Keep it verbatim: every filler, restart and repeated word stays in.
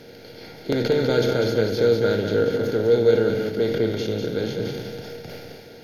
He became vice president and sales manager of the Rollwedder Bakery Machine division.